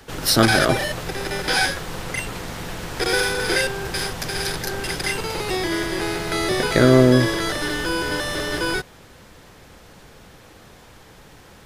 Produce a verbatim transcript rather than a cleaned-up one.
Somehow. There we go.